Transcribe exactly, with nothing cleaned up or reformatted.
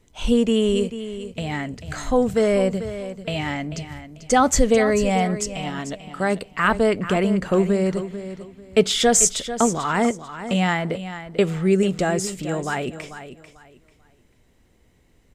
Haiti, Haiti and, and COVID, COVID and, and Delta variant and, and Greg Abbott Greg getting Abbott COVID. COVID. It's just, it's just a, lot, a lot, and, and it really, it does, really feel, does like feel like